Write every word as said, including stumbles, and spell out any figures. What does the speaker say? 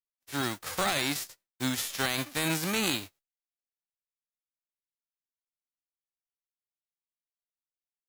through Christ who strengthens me.